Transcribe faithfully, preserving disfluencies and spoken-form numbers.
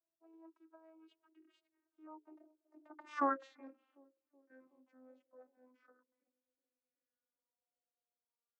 Short.